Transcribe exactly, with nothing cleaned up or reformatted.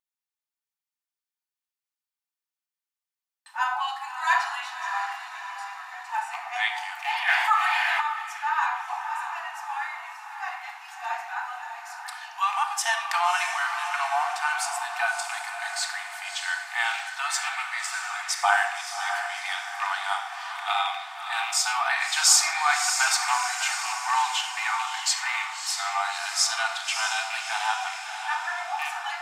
Uh, well, congratulations on the videos. They were fantastic. Thank you. Thank you for bringing the Muppets back. What was it that inspired you? We got to get these guys back on the big screen. Well, the Muppets hadn't gone anywhere, but it's been a long time since they've got to make a big screen feature, and those are the movies that really inspired me to be a comedian growing up. Um, and so I, it just seemed like the best comedy troupe in the world should be on the big screen. So I, I set out to try to make that happen.